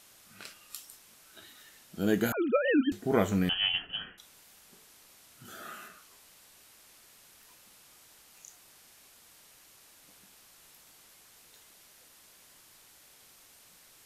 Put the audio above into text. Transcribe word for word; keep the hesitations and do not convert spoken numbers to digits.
Eikä purasu niin.